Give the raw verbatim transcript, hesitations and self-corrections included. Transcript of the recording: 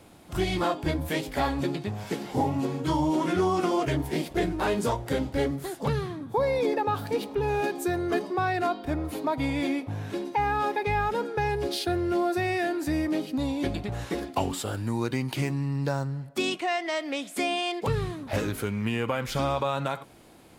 Prima Pimpf, ich kann. Humdudeludodimpf, ich bin ein Sockenpimpf. Hui, da mach ich Blödsinn mit meiner Pimpfmagie. Ärger gerne Menschen, nur sehen sie mich nie. Außer nur den Kindern, die können mich sehen. Helfen mir beim Schabernack.